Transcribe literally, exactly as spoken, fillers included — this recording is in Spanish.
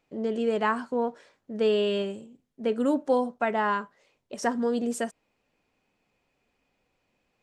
de liderazgo de, de grupos para esas movilizaciones.